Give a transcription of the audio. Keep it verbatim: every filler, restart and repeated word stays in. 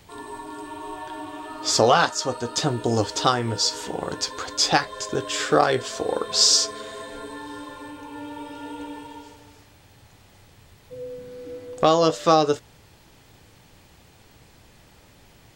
So that's what the Temple of Time is for, to protect the Triforce. Well, if uh, the